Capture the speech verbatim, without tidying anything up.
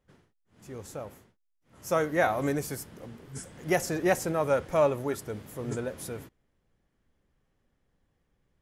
to yourself. So yeah, I mean, this is yes, yes, another pearl of wisdom from the lips of